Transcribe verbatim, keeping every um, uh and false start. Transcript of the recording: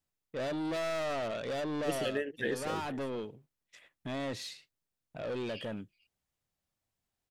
يلا اسال يلا انت اللي اسال. بعده. ماشي، اقول لك انا.